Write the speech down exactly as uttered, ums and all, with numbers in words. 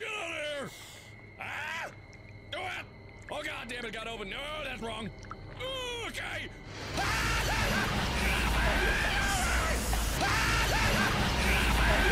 Get out of here! Ah! Do it! Oh god damn it, it got open. No, that's wrong. Ooh, okay! Ah!